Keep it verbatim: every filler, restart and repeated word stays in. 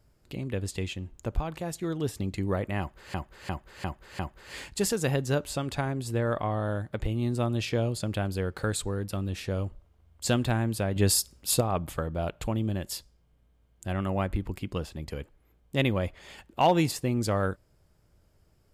Game Devastation, the podcast you are listening to right now. Ow, ow, ow, ow. Just as a heads up, sometimes there are opinions on the show. Sometimes there are curse words on this show. Sometimes I just sob for about twenty minutes. I don't know why people keep listening to it. Anyway, all these things are